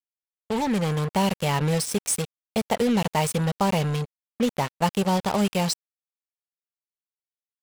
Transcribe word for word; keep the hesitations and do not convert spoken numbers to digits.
Puhuminen on tärkeää myös siksi, että ymmärtäisimme paremmin, mitä väkivalta oikeasti